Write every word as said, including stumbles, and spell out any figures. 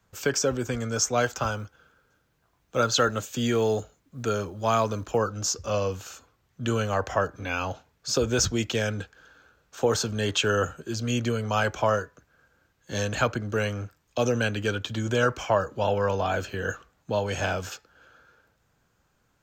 fix everything in this lifetime, but I'm starting to feel the wild importance of doing our part now. So this weekend, Force of Nature is me doing my part and helping bring other men together to do their part while we're alive here, while we have